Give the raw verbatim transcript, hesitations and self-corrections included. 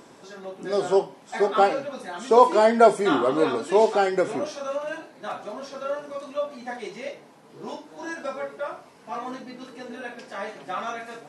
No, so so kind so kind of you. I mean, so kind of you. না জনসাধারণ কতগুলো কি থাকে যে রূপপুরের ব্যাপারটা পারমাণবিক বিদ্যুৎ কেন্দ্রের একটা জানার একটা